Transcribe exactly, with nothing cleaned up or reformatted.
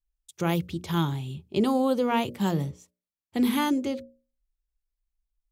stripy tie in all the right colours, and handed